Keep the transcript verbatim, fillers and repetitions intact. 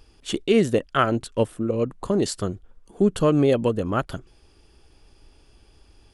She is the aunt of Lord Coniston, who told me about the matter.